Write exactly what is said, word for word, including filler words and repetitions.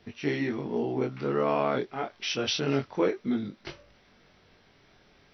achievable with the right access and equipment.